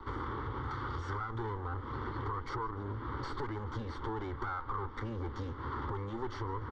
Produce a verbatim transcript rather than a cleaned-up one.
Згадуємо про чорні сторінки історії та роки, які понівечили